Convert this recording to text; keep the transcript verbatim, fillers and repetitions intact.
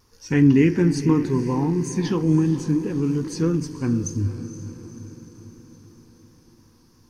Sein Lebensmotto war: Sicherungen sind Evolutionsbremsen.